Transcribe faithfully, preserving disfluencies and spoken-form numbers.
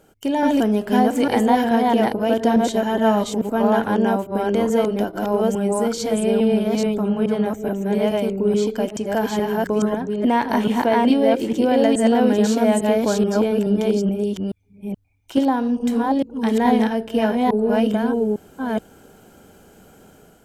Kila mfanyakazi anayo haki ya kupata mshahara wa kufana anaopendeza utakaomwezesha yeye mwenyewe pamoja na familia yake kuishi katika hali bora na ahifadhiwe ikiwa lazima maisha yake kwa njia nyingine. Kila mtu anayo haki ya kuwaida